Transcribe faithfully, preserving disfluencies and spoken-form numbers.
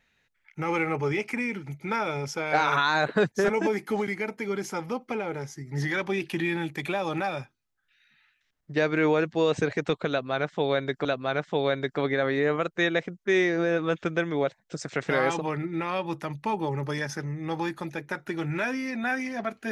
No, pero no podías escribir nada, o sea, Ah, solo podías comunicarte con esas dos palabras, sí. Ni siquiera podías escribir en el teclado, nada. ya, pero igual puedo hacer gestos con las manos, pues, weón, con las manos, pues, weón, como que la mayor parte de la gente va va a entenderme igual. Entonces prefiero No, eso. pues no, pues tampoco, no podías hacer, no podías contactarte con nadie, nadie aparte